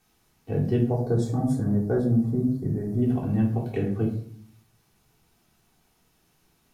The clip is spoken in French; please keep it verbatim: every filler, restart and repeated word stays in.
La déportation, ce n'est pas une fille qui veut vivre à n'importe quel prix.